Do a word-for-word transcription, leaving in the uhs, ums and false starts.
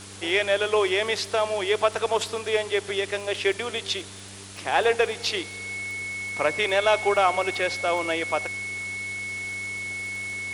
ఏ నెలలో ఏమి ఇస్తాము, ఏ పథకం వస్తుంది అని చెప్పి ఏకంగా షెడ్యూల్ ఇచ్చి, క్యాలెండర్ ఇచ్చి ప్రతి నెల కూడా అమలు చేస్తూ ఉన్న ఈ పథకం